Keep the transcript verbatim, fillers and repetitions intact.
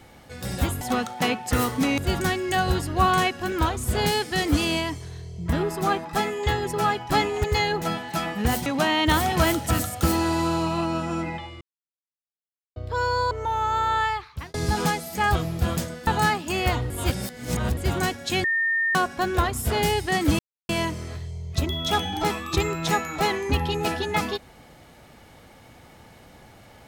This is what they taught me. This is my nose wiper, my souvenir. Nose wiper, nose wiper, new. That when I went to school. Pull my hand on myself. Have I here? This, this is my chin chopper, my souvenir. Chin chopper, chin chopper, nicky, nicky, nacky.